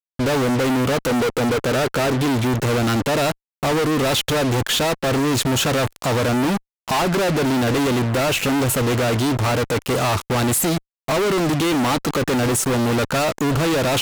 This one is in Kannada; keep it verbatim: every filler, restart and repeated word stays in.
ಒಂಬೈನೂರ ತೊಂಬತ್ತೊಂಬತ್ತರ ಕಾರ್ಗಿಲ್ ಯುದ್ಧದ ನಂತರ ಅವರು ರಾಷ್ಟ್ರಾಧ್ಯಕ್ಷ ಪರ್ವೇಜ್ ಮುಷರಫ್ ಅವರನ್ನು ಆಗ್ರಾದಲ್ಲಿ ನಡೆಯಲಿದ್ದ ಶೃಂಗಸಭೆಗಾಗಿ ಭಾರತಕ್ಕೆ ಆಹ್ವಾನಿಸಿ ಅವರೊಂದಿಗೆ ಮಾತುಕತೆ ನಡೆಸುವ ಮೂಲಕ ಉಭಯ ರಾಷ್ಟ್ರ